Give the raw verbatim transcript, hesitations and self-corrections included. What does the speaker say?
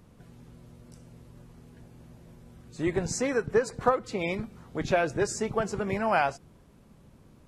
So you can see that this protein, which has this sequence of amino acids,